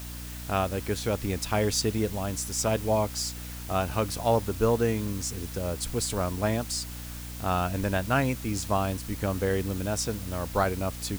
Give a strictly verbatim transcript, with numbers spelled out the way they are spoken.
uh, that goes throughout the entire city. It lines the sidewalks. Uh, it hugs all of the buildings. It uh, twists around lamps. Uh, and then at night, these vines become very luminescent and are bright enough to